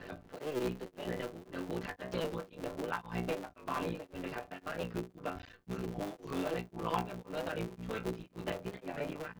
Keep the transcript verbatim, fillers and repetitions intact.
นะครับเอ้ยตึกนี้เดี๋ยวเดี๋ยวกูถ้าจะเจอตัวจริงเดี๋ยวกูเล่าให้เป็นแบบสตอรี่เป็นเลยครับแต่ตอนนี้คือกูแบบมึงกูเหืออะไรกูร้อนไปหมดเลยตอนนี้ช่วยกูทีกูแต่ที่ไหนยังไงดีวะ